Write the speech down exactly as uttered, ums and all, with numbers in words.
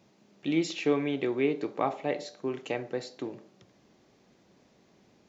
Please Show Me The Way to Pathlight School Campus two